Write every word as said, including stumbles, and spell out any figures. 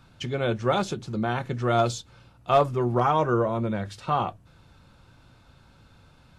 You're going to address it to the M A C address of the router on the next hop.